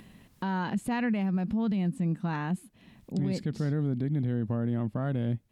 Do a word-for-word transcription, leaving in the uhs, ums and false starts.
Uh, Saturday, I have my pole dancing class. You which, skipped right over the dignitary party on Friday.